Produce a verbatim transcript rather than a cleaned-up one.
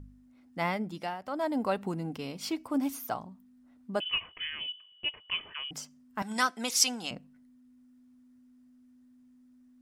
난 네가 떠나는 걸 보는 게 싫곤 했어. But I'm not missing you.